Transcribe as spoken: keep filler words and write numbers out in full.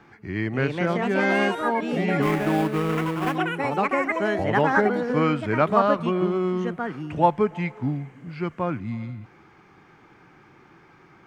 Et mes serviettes remplies d'eau de... Pendant qu'elle faisait la barbe, trois petits coups, je pâlis.